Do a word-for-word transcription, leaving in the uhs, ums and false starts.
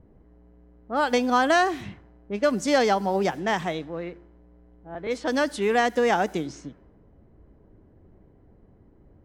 好啦，另外咧，亦都唔知道有冇人咧係會誒，你信咗主咧都有一段時間。